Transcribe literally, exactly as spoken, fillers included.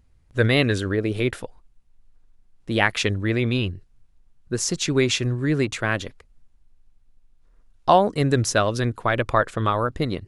The man is really hateful. The action really mean. The situation really tragic. All in themselves and quite apart from our opinion.